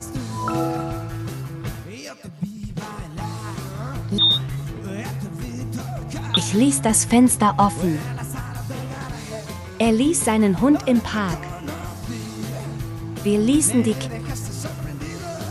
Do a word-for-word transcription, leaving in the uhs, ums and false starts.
Ich ließ das Fenster offen. Er ließ seinen Hund im Park. Wir ließen die K